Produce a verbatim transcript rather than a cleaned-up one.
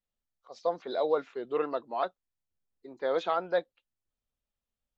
خاصه في الاول في دور المجموعات. انت يا باشا عندك